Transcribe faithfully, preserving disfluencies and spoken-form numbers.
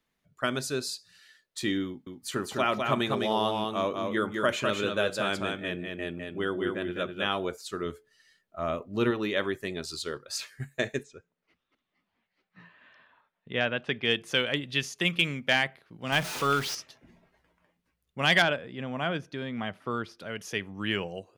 premises to sort of sort cloud, of cloud coming, coming along, along uh, your impression, your impression of it at that, that time, time and, and, and, and where, where we've ended, ended up now with sort of uh, literally everything as a service. Right? So, yeah, that's a good. So I, just thinking back when I first, when I got, you know, when I was doing my first, I would say real